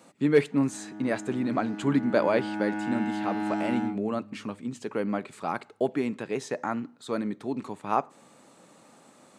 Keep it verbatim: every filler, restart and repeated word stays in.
Wir möchten uns in erster Linie mal entschuldigen bei euch, weil Tina und ich haben vor einigen Monaten schon auf Instagram mal gefragt, ob ihr Interesse an so einem Methodenkoffer habt.